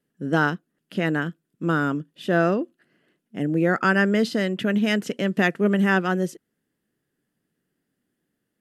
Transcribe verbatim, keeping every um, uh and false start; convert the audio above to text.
The Canna Mom Show. And we are on a mission to enhance the impact women have on this